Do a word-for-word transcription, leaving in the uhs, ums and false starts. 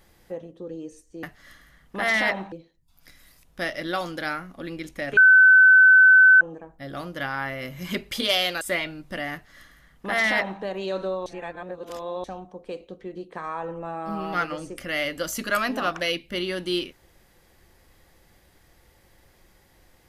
per i turisti. Ma c'è un... Eh, pe- è Londra o l'Inghilterra? Londra. E Londra è, è piena sempre. Ma c'è Eh, un periodo, direi, c'è un pochetto più di calma, ma dove non si... credo. Sicuramente, vabbè, No, i periodi